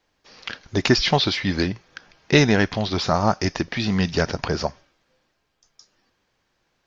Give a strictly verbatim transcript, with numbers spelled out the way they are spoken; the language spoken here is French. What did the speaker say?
Les questions se suivaient, et les réponses de Sara étaient plus immédiates à présent.